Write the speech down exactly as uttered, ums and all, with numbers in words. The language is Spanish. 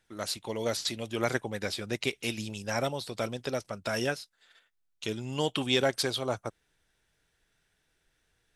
la psicóloga sí nos dio la recomendación de que elimináramos totalmente las pantallas, que él no tuviera acceso a las pantallas